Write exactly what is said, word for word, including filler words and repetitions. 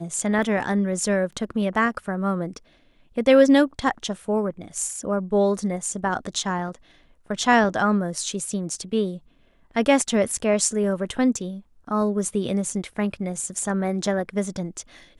and utter unreserve took me aback for a moment, yet there was no touch of forwardness or boldness about the child, for child almost she seemed to be. I guessed her at scarcely over twenty. All was the innocent frankness of some angelic visitant,